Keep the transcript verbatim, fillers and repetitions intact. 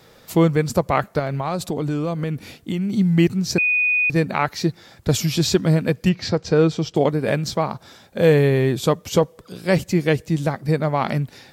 fået en venstreback, der er en meget stor leder, men inde i midten i den aktie, der synes jeg simpelthen, at Dix har taget så stort et ansvar, øh, så, så rigtig, rigtig langt hen ad vejen